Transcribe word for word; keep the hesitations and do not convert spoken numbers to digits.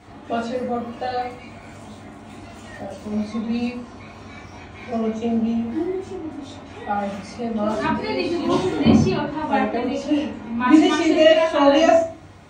মাছের ভর্তা, তারপর হচ্ছে বিফ, বড় চিংড়ি, আর হচ্ছে মাছ। বিদেশিদের